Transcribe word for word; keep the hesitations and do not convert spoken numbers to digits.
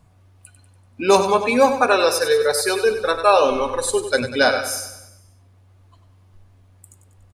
Los motivos para la celebración del tratado no resultan claras.